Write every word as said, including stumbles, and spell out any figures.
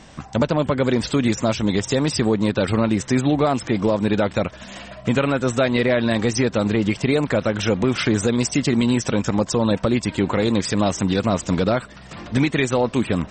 Об этом мы поговорим в студии с нашими гостями. Сегодня это журналист из Луганска и главный редактор интернет-издания «Реальная газета» Андрей Дегтяренко, а также бывший заместитель министра информационной политики Украины в семнадцатом-девятнадцатом годах Дмитрий Золотухин.